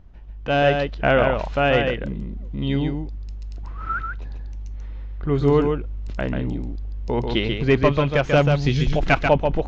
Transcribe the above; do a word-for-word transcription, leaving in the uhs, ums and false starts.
Tac, alors file new close all, new. Ok, vous n'avez pas besoin de faire ça, c'est juste pour faire propre pour